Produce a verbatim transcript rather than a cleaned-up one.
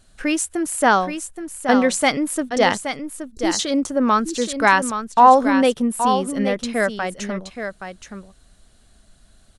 Priests themselves, Priests themselves under sentence of death, sentence of death push into the monster's grasp all whom they can seize in their terrified tremble.